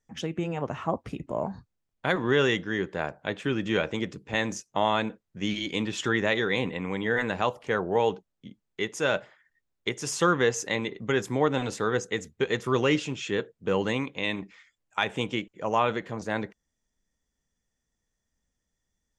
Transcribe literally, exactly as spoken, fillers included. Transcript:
actually being able to help people. I really agree with that. I truly do. I think it depends on the industry that you're in. And when you're in the healthcare world, it's a it's a service, and but it's more than a service. It's it's relationship building. And I think it, a lot of it comes down to